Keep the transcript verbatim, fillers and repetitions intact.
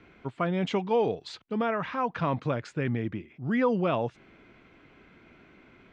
or financial goals, no matter how complex they may be. Real wealth